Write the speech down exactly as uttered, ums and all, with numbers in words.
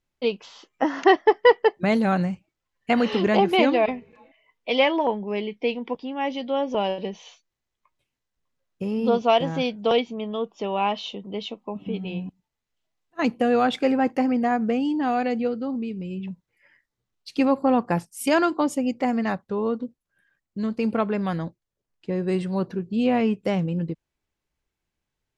Matrix. Melhor, né? É muito grande É o filme? melhor. Ele é longo, ele tem um pouquinho mais de duas horas. Duas horas Eita. e dois minutos, eu acho. Deixa eu conferir. Hum. Ah, então eu acho que ele vai terminar bem na hora de eu dormir mesmo. Acho que vou colocar. Se eu não conseguir terminar todo, não tem problema não. Que eu vejo um outro dia e termino depois.